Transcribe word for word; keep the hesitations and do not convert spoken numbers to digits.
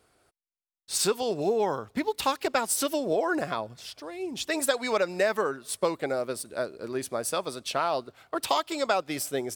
Civil war. People talk about civil war now. Strange. Things that we would have never spoken of, as at least myself as a child, or talking about these things